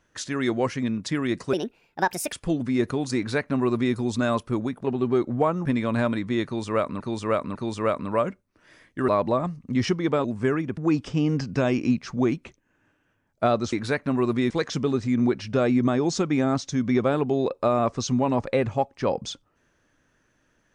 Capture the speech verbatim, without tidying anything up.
Exterior washing and interior cleaning of up to six pull vehicles. The exact number of the vehicles now is per week. Blah, blah, blah, one, depending on how many vehicles are out in the calls are out in the calls are out in the road. You're blah blah. You should be available very weekend day each week. Uh, the exact number of the vehicle, flexibility in which day. You may also be asked to be available uh, for some one-off ad hoc jobs.